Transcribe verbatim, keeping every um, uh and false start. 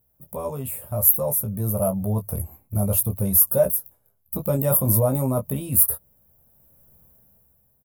Палыч остался без работы. Надо что-то искать. Тут Андяхан звонил на прииск.